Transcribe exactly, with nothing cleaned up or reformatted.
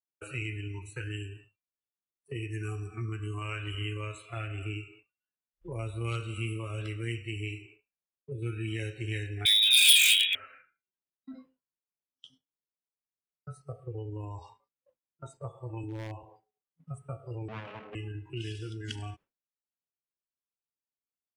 سيد المرسلين سيدنا محمد وآله وأصحابه وأزواجه وآل بيته وذرياته أجمعين. أستغفر الله أستغفر الله أستغفر الله من كل ذنب